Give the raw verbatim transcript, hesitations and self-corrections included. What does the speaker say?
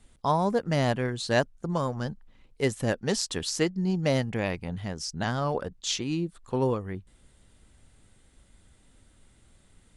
All that matters at the moment is that Mister Sydney Mandragon has now achieved glory.